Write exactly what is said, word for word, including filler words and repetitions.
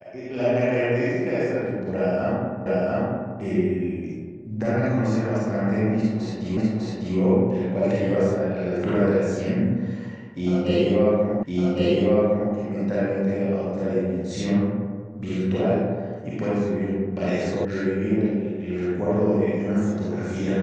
Eh, La característica de esta temporada, temporada, eh, dan a conocer bastante un dispositivo, dispositivo el cual te llevas a, a la altura de la sien y te Ok. lleva como, y te lleva como que mentalmente a otra dimensión virtual y puedes vivir varias cosas, revivir el, el recuerdo de, de una fotografía